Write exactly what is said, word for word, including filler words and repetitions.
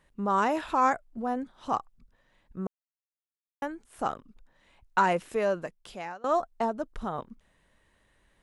My heart went hop, my hand thump. I filled the kettle at the pump.